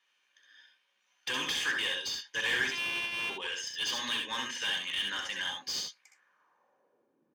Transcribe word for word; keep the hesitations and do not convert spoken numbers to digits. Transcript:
Don't forget that everything you deal with is only one thing and nothing else.